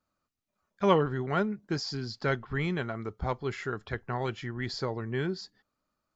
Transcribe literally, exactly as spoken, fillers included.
Hello everyone, this is Doug Green and I'm the publisher of Technology Reseller News.